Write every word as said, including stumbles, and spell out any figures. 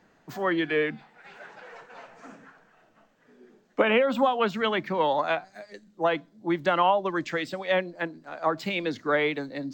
for you, dude. But here's what was really cool. Uh, like, we've done all the retreats, and, we, and, and our team is great, and, and